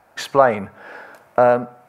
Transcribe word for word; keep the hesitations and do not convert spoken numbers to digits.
explain. Um,